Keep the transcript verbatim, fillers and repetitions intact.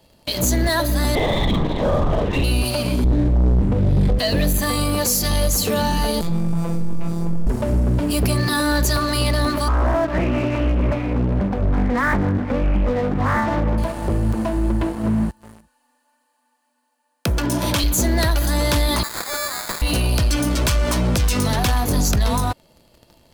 It's enough for me. Everything you say is right. You cannot tell me don't bother me. Not feeling right. It's enough for me. My life is no